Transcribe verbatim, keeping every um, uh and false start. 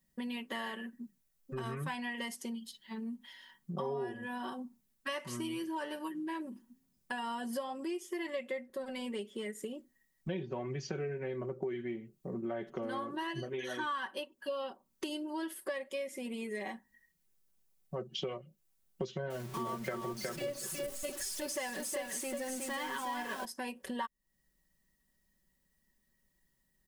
Terminator, हम्म। Final destination. ओ। और web हम्म। Series Hollywood में zombie से रिलेटेड तो नहीं देखी ऐसी। नहीं, जॉम्बी से related नहीं, मतलब कोई भी, लाइक नॉर्मल, मनी हाइस्ट। हाँ, एक टीन वुल्फ करके सीरीज है। अच्छा, उसमें मतलब क्या मतलब क्या उसके six to seven six season हैं और उसका एक